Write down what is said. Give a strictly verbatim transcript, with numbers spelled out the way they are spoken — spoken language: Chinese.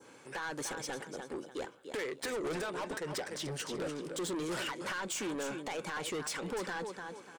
大家的想象可能不一样。对，这个文章他不肯讲清楚的，嗯、就是你是喊他去呢，带他去，强迫他